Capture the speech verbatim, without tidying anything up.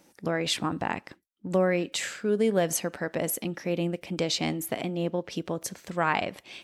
Laurie Schwambeck. Laurie truly lives her purpose in creating the conditions that enable people to thrive